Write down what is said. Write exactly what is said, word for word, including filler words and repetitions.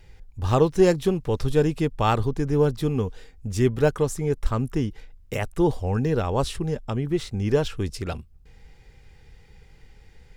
ভারতে একজন পথচারীকে পার হতে দেওয়ার জন্য জেব্রা ক্রসিংয়ে থামতেই এত হর্নের আওয়াজ শুনে আমি বেশ নিরাশ হয়েছিলাম।